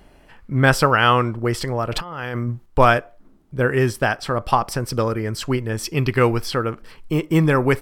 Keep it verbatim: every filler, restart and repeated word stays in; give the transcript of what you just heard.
mess around, wasting a lot of time, but there is that sort of pop sensibility and sweetness. Indigo with sort of in, in there with